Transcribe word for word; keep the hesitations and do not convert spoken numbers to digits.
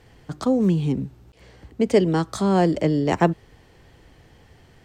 قومهم، مثل ما قال العبد